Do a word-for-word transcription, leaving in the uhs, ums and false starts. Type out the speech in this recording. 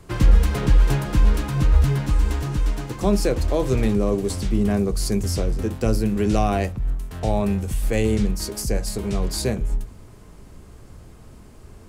The concept of the MinLog was to be an analog synthesizer that doesn't rely on the fame and success of an old synth.